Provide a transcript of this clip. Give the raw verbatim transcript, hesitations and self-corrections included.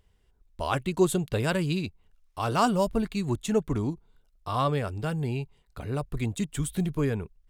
Party కోసం తయారయ్యి అలా లోపలికి వచ్చినప్పుడు ఆమె అందాన్ని కళ్ళప్పగించి చూస్తుండిపోయాను.